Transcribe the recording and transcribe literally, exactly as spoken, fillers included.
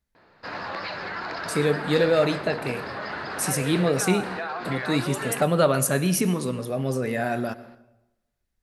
Sí, lo- yo le veo ahorita que si seguimos así, como tú dijiste, estamos avanzadísimos o nos vamos allá a la